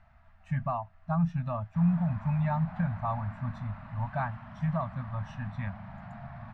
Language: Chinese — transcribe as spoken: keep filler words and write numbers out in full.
据报，当时的中共中央政法委书记罗干知道这个事件。